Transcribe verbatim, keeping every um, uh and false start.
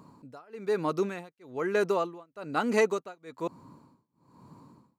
ದಾಳಿಂಬೆ ಮಧುಮೇಹಕ್ಕೆ ಒಳ್ಳೇದೋ ಅಲ್ವೋ ಅಂತ ನಂಗ್ ಹೇಗ್ ಗೊತ್ತಾಗ್ಬೇಕು?